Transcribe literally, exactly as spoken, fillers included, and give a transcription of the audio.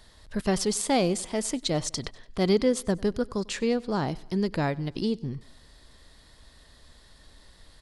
Professor Sayce has suggested that it is the biblical tree of life in the Garden of Eden.